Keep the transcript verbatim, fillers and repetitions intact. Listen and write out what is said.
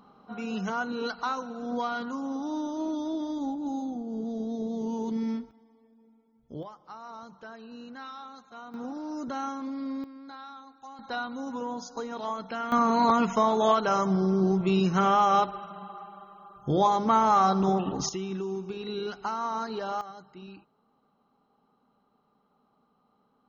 بها الأولون وآتينا ثمود الناقة مبصرة فظلموا بها وما نرسل بالآيات